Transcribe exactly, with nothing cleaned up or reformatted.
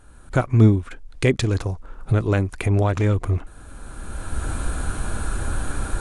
That moved, gaped a little, and at length came widely open.